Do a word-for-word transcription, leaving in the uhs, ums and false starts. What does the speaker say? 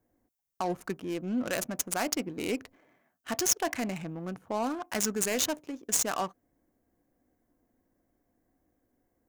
aufgegeben oder erstmal zur Seite gelegt. Hattest du da keine Hemmungen vor? Also gesellschaftlich ist ja auch